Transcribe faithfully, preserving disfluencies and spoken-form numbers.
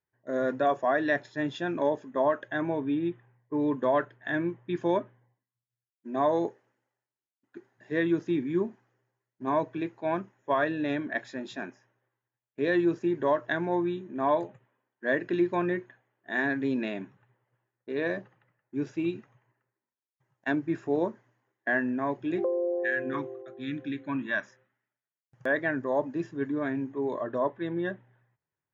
uh, the file extension of .mov to .m P four. Now here you see view. Now click on file name extensions. Here you see .mov. Now right click on it and rename. Here you see M P four and now click and now again click on yes. Drag and drop this video into Adobe Premiere.